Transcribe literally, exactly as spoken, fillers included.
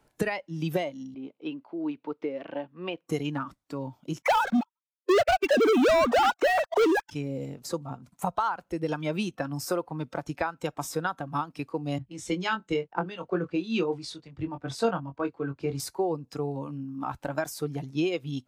tre livelli in cui poter mettere in atto il che insomma fa parte della mia vita, non solo come praticante appassionata ma anche come insegnante, almeno quello che io ho vissuto in prima persona, ma poi quello che riscontro mh, attraverso gli allievi